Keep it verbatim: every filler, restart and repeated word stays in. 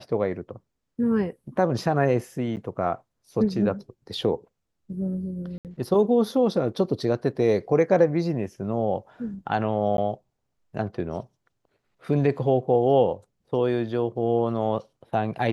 人がいると。はい。多分、社内 エスイー とか、そっちだとでしょう。うん、で総合商社はちょっと違ってて、これからビジネスの、うん、あの、なんていうの踏んでいく方向を、そういう情報の アイティー